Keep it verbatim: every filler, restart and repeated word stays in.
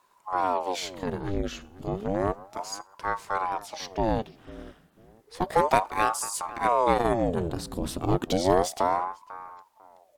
Wie ich gerade angesprochen habe, das der Förderer zerstört. So kommt dann eins zum anderen. Dann das große Ork-Desaster.